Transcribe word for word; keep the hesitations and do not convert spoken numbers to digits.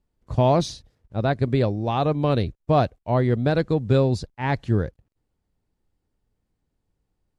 costs. Now, that can be a lot of money, but are your medical bills accurate?